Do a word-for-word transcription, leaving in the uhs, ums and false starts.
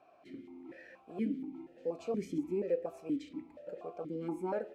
И получилось изделие подсвечник. Какой-то был азарт.